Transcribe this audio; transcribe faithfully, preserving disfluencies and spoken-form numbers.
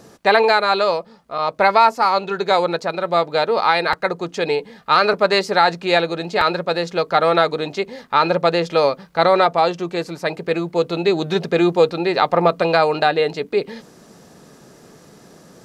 తెలంగాణలో ప్రవాస ఆంధ్రుడిగా ఉన్న చంద్రబాబు గారు ఆయన అక్కడ కూర్చొని ఆంధ్రప్రదేశ్ రాజకీయాల గురించి, ఆంధ్రప్రదేశ్లో కరోనా గురించి, ఆంధ్రప్రదేశ్లో కరోనా పాజిటివ్ కేసుల సంఖ్య పెరిగిపోతుంది, ఉధృతి పెరిగిపోతుంది, అప్రమత్తంగా ఉండాలి అని చెప్పి